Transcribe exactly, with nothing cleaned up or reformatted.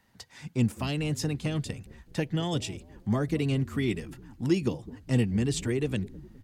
in finance and accounting, technology, marketing and creative, legal, and administrative and